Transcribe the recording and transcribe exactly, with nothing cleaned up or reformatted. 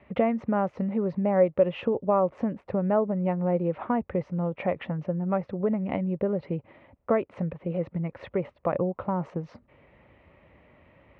James Marsden, who was married but a short while since to a Melbourne young lady of high personal attractions and the most winning amiability, great sympathy has been expressed by all classes.